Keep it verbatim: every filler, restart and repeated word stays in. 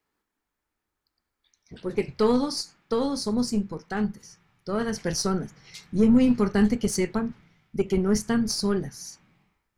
Porque todos, todos somos importantes, todas las personas. Y es muy importante que sepan de que no están solas.